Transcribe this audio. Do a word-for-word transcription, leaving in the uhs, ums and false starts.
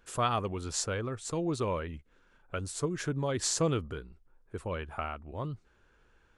Father was a sailor, so was I, and so should my son have been, if I'd had one.